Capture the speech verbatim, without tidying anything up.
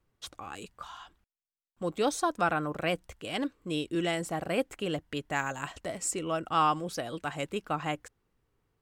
aikaa. Mutta jos sä oot varannut retken, niin yleensä retkille pitää lähteä silloin aamuselta heti kahdeksan.